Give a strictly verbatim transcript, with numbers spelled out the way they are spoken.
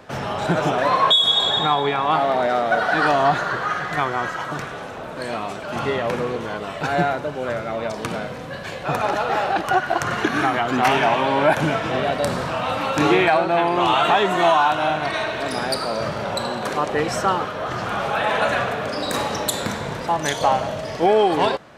牛油啊！牛油呢個牛油茶。係啊，自己有到咁樣啦。係啊，都冇理由牛油咁樣。牛油自己有咁樣。係啊，都自己有到睇唔過眼啦。我買一個。八比三。三比八。哦。